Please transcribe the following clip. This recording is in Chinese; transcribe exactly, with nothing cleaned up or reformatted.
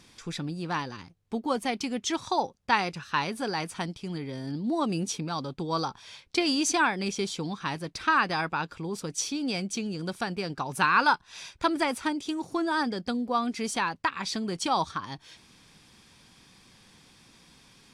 出什么意外来。不过在这个之后，带着孩子来餐厅的人莫名其妙的多了，这一下那些熊孩子差点把克鲁索七年经营的饭店搞砸了。他们在餐厅昏暗的灯光之下大声的叫喊，